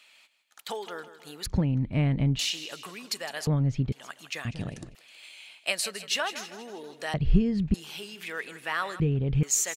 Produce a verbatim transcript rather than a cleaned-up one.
told her he was clean, and, and she agreed to that as long as he did not ejaculate. And so the judge ruled that his behavior invalidated his